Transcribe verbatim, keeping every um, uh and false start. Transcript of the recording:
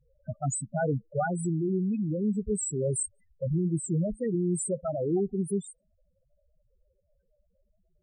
capacitaram quase meio milhão de pessoas, tornando-se referência para outros estudos.